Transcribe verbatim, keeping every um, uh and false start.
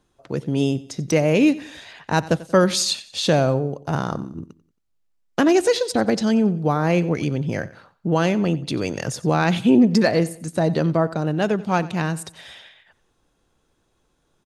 with me today at the first show. Um, and I guess I should start by telling you why we're even here. Why am I doing this? Why did I decide to embark on another podcast?